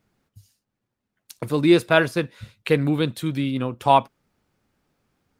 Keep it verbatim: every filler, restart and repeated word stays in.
if Elias Pettersson can move into the, you know, top